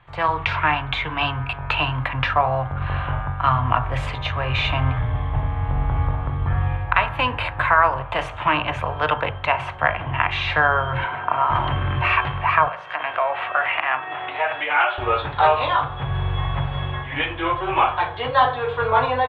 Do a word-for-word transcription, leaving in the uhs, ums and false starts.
Still trying to maintain control um, of the situation. I think Carl at this point is a little bit desperate and not sure um, how it's going to go for him. You have to be honest with us. I am. You didn't do it for the money. I did not do it for the money, and I